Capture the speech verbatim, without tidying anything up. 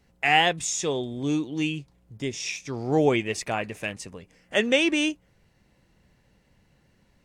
absolutely destroy this guy defensively. And maybe